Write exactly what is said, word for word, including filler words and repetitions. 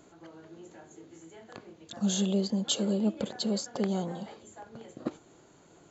железный человек противостояние